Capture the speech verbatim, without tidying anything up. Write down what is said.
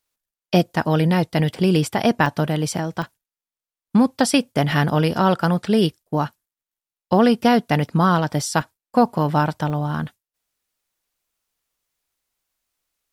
että oli näyttänyt Lilistä epätodelliselta. Mutta sitten hän oli alkanut liikkua. Oli käyttänyt maalatessa koko vartaloaan.